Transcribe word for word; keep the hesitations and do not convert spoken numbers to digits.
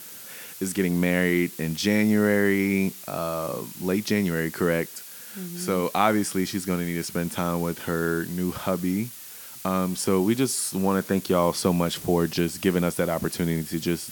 is getting married in January, uh, late January, correct? Mm-hmm. So obviously she's going to need to spend time with her new hubby. Um, so we just want to thank y'all so much for just giving us that opportunity to just